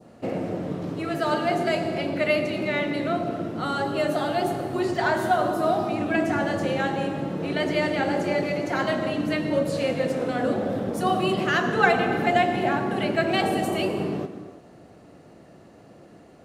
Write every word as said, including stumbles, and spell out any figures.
He was always like encouraging and you know uh, he has always pushed us also. Meer kuda chala cheyali, ila cheyali, ala cheyali ani chala dreams and hopes share chestunnadu. So we'll have to identify that, we have to recognize this thing.